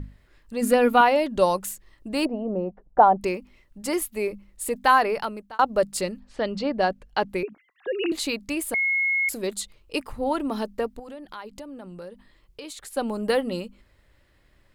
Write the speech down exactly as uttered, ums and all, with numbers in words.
reservoir dogs ਦੇ remake ਕਾਂਟੇ, ਜਿਸ ਦੇ ਸਿਤਾਰੇ ਅਮਿਤਾਭ ਬੱਚਨ, ਸੰਜੇ ਦੱਤ ਅਤੇ ਸੁਨੀਲ ਸ਼ੈੱਟੀ ਸਨ, ਉਸ ਵਿੱਚ ਇੱਕ ਹੋਰ ਮਹੱਤਵਪੂਰਨ ਆਈਟਮ ਨੰਬਰ ਇਸ਼ਕ ਸਮੁੰਦਰ ਨੇ